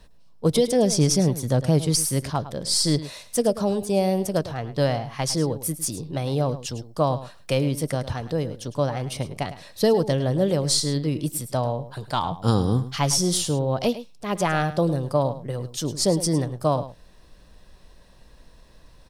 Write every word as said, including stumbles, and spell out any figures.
我觉得这个其实是很值得可以去思考的，是这个空间这个团队还是我自己没有足够给予这个团队有足够的安全感，所以我的人的流失率一直都很高，嗯，还是说哎，大家都能够留住，甚至能够